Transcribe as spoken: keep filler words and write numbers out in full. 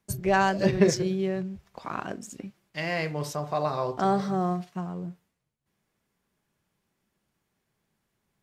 rasgada no dia, quase. É, a emoção fala alto. Aham, uhum, né? Fala.